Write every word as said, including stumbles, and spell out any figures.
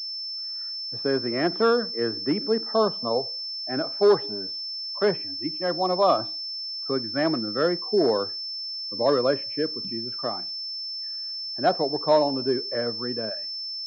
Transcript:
It says the answer is deeply personal, and it forces Christians, each and every one of us, to examine the very core of our relationship with Jesus Christ. And that's what we're called on to do every day.